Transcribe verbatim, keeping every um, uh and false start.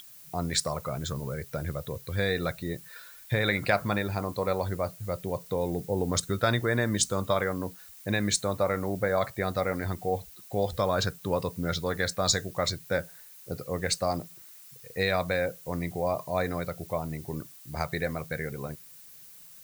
Annista alkaen, niin se on ollut erittäin hyvä tuotto heilläkin. Heilläkin Capmanillähän on todella hyvä, hyvä tuotto ollut. ollut. Mielestäni kyllä tämä niin kuin enemmistö on tarjonnut, enemmistö on tarjonnut, U B ja Aktia on tarjonnut ihan koht, kohtalaiset tuotot myös, että oikeastaan se, kuka sitten, että oikeastaan E A B on niin kuin ainoita, kuka on niin kuin vähän pidemmällä periodilla